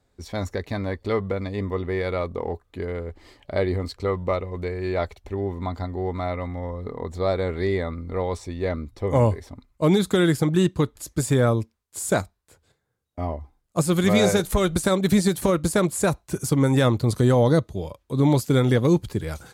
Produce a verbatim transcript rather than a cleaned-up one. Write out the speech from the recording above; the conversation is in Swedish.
Svenska Kennelklubben är involverad och eh, älghundsklubbar och det är jaktprov man kan gå med dem och, och så är det en ren rasig jämthund. Ja. Liksom. Och nu ska det liksom bli på ett speciellt sätt. Ja. Alltså för det, finns ett förutbestämt, det finns ju ett förutbestämt sätt som en jämthund ska jaga på och då måste den leva upp till det.